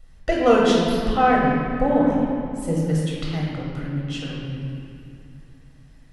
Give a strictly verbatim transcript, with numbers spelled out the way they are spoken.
Big Lordship's pardon, boy, says Mister Tangle prematurely.